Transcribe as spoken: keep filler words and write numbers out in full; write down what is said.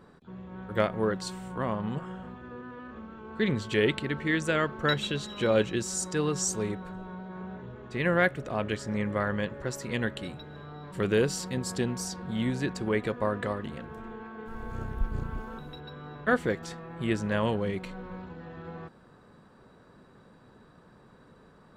Forgot where it's from. Greetings, Jake. It appears that our precious judge is still asleep. To interact with objects in the environment, press the enter key. For this instance, use it to wake up our guardian. Perfect. He is now awake.